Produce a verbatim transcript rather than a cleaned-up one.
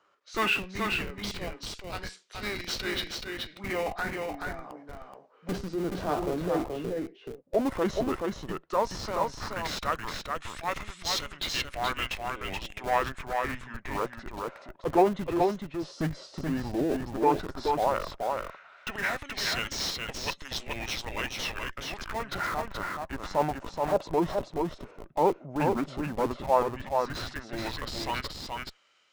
social media, social media response, and it's clearly stated, stated we are angry now. now. This is an attack on nature. On the face of it, face of it, does sound pretty staggering. five hundred seventy environmental laws deriving from E U directives are going to going to just cease to be laws. They're going to expire. Do we have any sense of what these laws relate to, and what's going to happen if some of them, perhaps most of them, aren't rewritten by the time the existing laws are sunset?